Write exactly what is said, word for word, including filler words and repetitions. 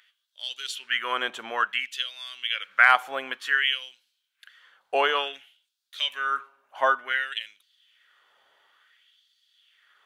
All this we'll be going into more detail on. We got a baffling material, oil, cover, hardware, and